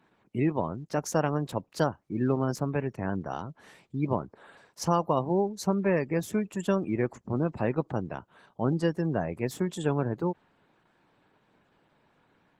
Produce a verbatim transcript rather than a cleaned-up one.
일 번 짝사랑은 접자, 일로만 선배를 대한다. 이 번 사과 후 선배에게 술주정 일 회 쿠폰을 발급한다. 언제든 나에게 술주정을 해도